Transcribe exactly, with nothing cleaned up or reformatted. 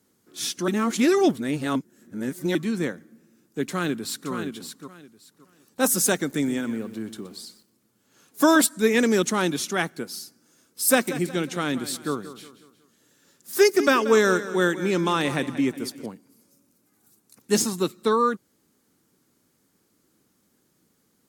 Straight now, Nahum, and then they do there. They're trying to discourage him. That's the second thing the enemy will do to us. First, the enemy will try and distract us. Second, he's going to try and discourage. Think about where, where Nehemiah had to be at this point. This is the third